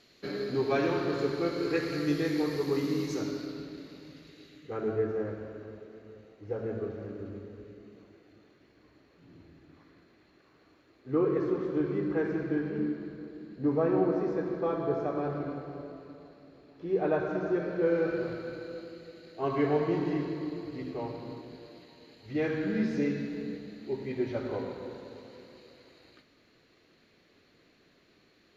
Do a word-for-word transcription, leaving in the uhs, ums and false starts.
Nous voyons que ce peuple récriminait contre Moïse dans le désert. Ils avaient besoin de l'eau. L'eau est source de vie, principe de vie. Nous voyons aussi cette femme de Samarie qui, à la sixième heure, environ midi, dit-on, vient puiser au puits de Jacob.